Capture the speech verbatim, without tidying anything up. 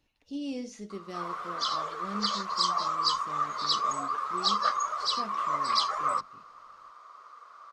He is the developer of one-person body therapy and free structural therapy.